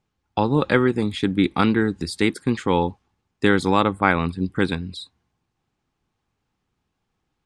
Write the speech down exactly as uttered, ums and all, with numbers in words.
Although everything should be under the state's control, there is a lot of violence in prisons.